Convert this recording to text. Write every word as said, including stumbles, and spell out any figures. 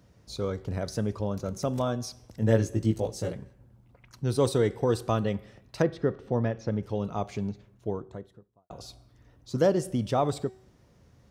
So it can have semicolons on some lines, and that is the default setting. There's also a corresponding TypeScript format semicolon option for TypeScript files. So that is the JavaScript